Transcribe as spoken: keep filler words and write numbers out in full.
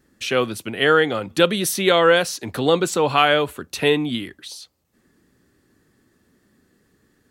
show that's been airing on W C R S in Columbus, Ohio for ten years.